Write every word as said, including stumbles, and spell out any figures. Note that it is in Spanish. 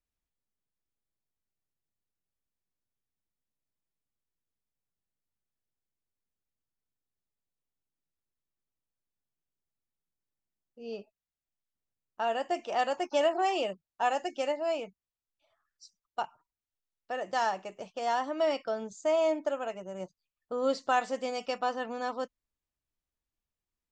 Sí. Ahora te, qui- ahora te quieres reír. Ahora te quieres reír. Pa- pero ya, que, es que ya déjame me concentro para que te rías. Uy, parce, tiene que pasarme una foto.